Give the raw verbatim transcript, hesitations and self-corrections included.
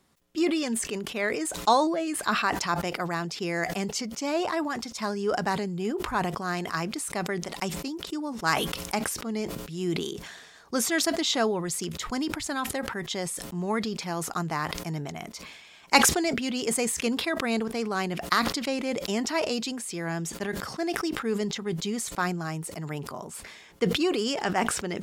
Beauty and skincare is always a hot topic around here, and today I want to tell you about a new product line I've discovered that I think you will like, Exponent Beauty. Listeners of the show will receive twenty percent off their purchase. More details on that in a minute. Exponent Beauty is a skincare brand with a line of activated anti-aging serums that are clinically proven to reduce fine lines and wrinkles. The beauty of Exponent